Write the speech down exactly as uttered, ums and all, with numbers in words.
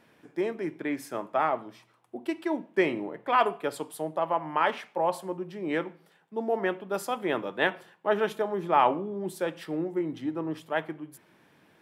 setenta e três centavos, o que que eu tenho? É claro que essa opção estava mais próxima do dinheiro no momento dessa venda, né? Mas nós temos lá o cento e setenta e um vendida no strike do